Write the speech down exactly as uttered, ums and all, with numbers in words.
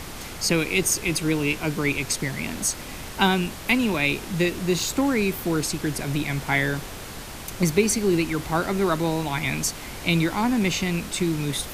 So it's it's really a great experience. Um, anyway, the, the story for Secrets of the Empire is basically that you're part of the Rebel Alliance, and you're on a mission to Mustafar.